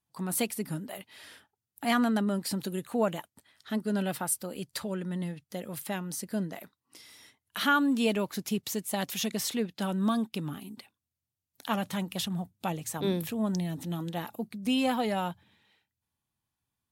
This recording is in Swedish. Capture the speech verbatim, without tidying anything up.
komma sex sekunder. En enda munk som tog rekordet, han kunde hålla fast då i tolv minuter och fem sekunder. Han ger då också tipset så här, att försöka sluta ha en monkey mind. Alla tankar som hoppar liksom mm. från den ena till den andra. Och det har jag